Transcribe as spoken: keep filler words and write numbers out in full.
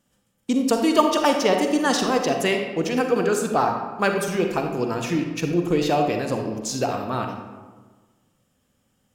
因绝对中就爱吃这囡仔，想爱吃这，我觉得他根本就是把卖不出去的糖果拿去全部推销给那种无知的阿嬷里。